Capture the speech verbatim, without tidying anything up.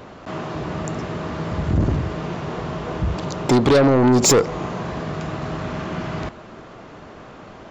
Ты прямо умница.